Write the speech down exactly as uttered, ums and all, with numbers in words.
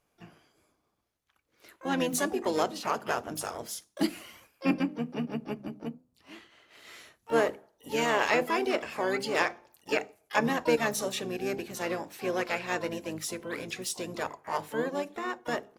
Well, I mean, some people love to talk about themselves. But yeah, I find it hard to act. Yeah, I'm not big on social media because I don't feel like I have anything super interesting to offer like that. But